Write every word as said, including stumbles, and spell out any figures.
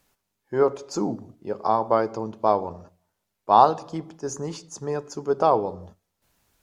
Hört zu, ihr Arbeiter und Bauern, bald gibt es nichts mehr zu bedauern.